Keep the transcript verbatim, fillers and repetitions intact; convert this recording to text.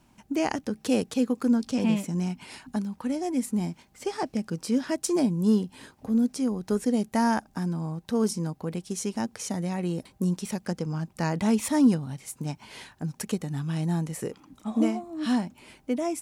であと慶慶国の慶ですよね、あのこれがですねせんはっぴゃくじゅうはちねんにこの地を訪れたあの当時のこう歴史学者であり人気作家でもあった頼山陽がですねあのつけた名前なんです。で、はい、で頼